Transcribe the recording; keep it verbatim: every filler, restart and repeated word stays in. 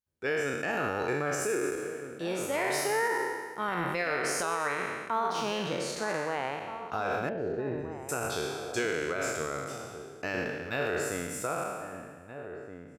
There's an animal in my suit. Is there, sir? I'm very sorry. I'll change it straight away. I've never been in such a dirty restaurant, and never seen such